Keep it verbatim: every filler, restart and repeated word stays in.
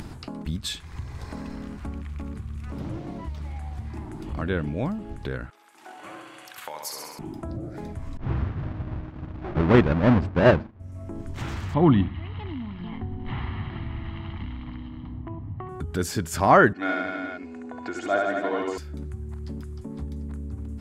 beach. Are there more? There. Thought so. Oh wait, I'm almost dead. Holy. This hits hard. Man, this lightning bolt.